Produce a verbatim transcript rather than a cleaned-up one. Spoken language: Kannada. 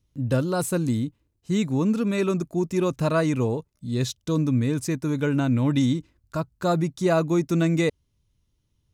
ಡಲ್ಲಾಸಲ್ಲಿ ಹೀಗ್ ಒಂದ್ರ್ ಮೇಲೊಂದ್ ಕೂತಿರೋ ಥರ ಇರೋ ಎಷ್ಟೊಂದ್ ಮೇಲ್ಸೇತುವೆಗಳ್ನ ನೋಡಿ ಕಕ್ಕಾಬಿಕ್ಕಿ ಆಗೋಯ್ತು ನಂಗೆ.